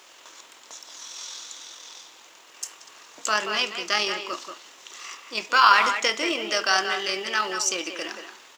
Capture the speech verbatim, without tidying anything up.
பாருங்க இப்படி தான் இருக்கும். இப்போ அடுத்தது இந்த கார்னர்லேருந்து நான் ஊசி எடுக்கிறேன்.